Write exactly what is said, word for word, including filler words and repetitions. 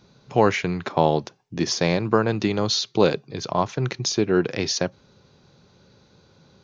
portion called the San Bernardino Split is often considered a separate